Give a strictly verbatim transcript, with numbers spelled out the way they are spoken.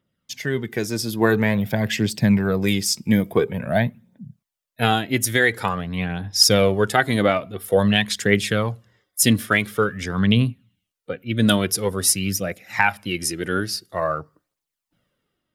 It's true because this is where manufacturers tend to release new equipment, right? Uh, it's very common, yeah. So we're talking about the Formnext trade show. It's in Frankfurt, Germany. But even though it's overseas, like half the exhibitors are